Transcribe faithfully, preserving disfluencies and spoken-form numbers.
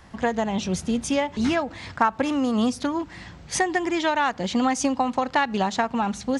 încredere în justiție. Eu, ca prim-ministru, sunt îngrijorată și nu mă simt confortabilă, așa cum am spus.